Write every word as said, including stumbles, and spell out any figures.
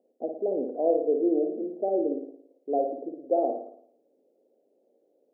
I slunk out of the room in silence, like it is dark.